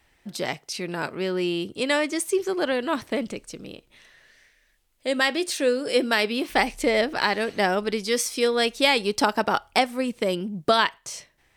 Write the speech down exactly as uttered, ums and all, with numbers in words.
object. You're not really, you know, it just seems a little inauthentic to me. It might be true. It might be effective. I don't know. But it just feels like, yeah, you talk about everything but